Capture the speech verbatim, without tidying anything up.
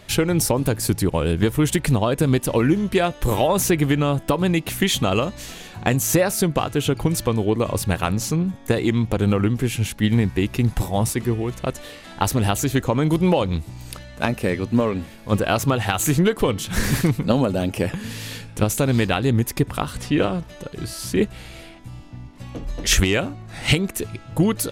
Schönen Sonntag Südtirol. Wir frühstücken heute mit Olympia-Bronzegewinner Dominik Fischnaller. Ein sehr sympathischer Kunstbahnrodler aus Meransen, der eben bei den Olympischen Spielen in Peking Bronze geholt hat. Erstmal herzlich willkommen, guten Morgen. Danke, guten Morgen. Und erstmal herzlichen Glückwunsch. Nochmal danke. Du hast deine Medaille mitgebracht hier, da ist sie. Schwer, hängt gut